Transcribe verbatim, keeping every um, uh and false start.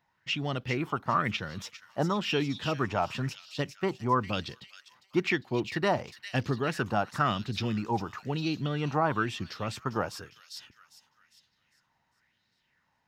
you want to pay for car insurance, and they'll show you coverage options that fit your budget. Get your quote today at Progressive dot com to join the over twenty-eight million drivers who trust Progressive.